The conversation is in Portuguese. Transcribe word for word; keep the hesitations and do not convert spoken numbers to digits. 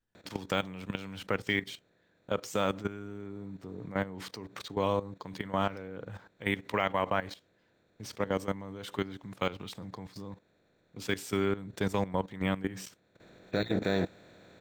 de votar nos mesmos partidos, apesar de, de não é, o Futuro de Portugal continuar a, a ir por água abaixo. Isso por acaso é uma das coisas que me faz bastante confusão. Não sei se tens alguma opinião disso. Já que tenho.